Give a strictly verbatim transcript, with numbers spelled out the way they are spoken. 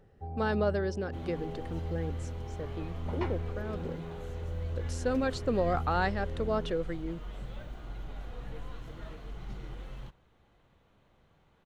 My mother is not given to complaints, said he, a little proudly. But so much the more I have to watch over you.